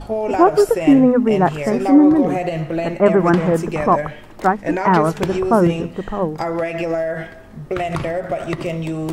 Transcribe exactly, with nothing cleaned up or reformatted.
whole lot of sin of in here. So now we'll go ahead and blend everything together. And not just be using a regular blender, but you can use